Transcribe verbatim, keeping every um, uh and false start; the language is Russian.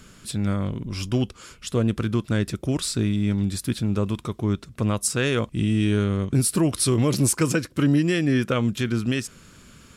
ждут, что они придут на эти курсы и им действительно дадут какую-то панацею и инструкцию, можно сказать, к применению там через месяц.